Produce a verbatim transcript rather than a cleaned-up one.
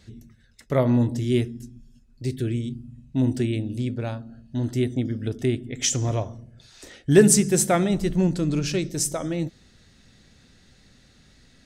Pra mund të jetë dituri, mund të jenë libra, mund të jetë një bibliotekë e kështu me radhë. Lëndësi testamentit mund të ndryshojë testamentin.